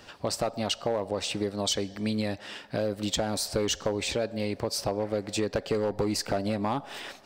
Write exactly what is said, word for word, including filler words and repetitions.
ostatnia szkoła właściwie w naszej gminie, wliczając tutaj szkoły średnie i podstawowe, gdzie takiego boiska nie ma.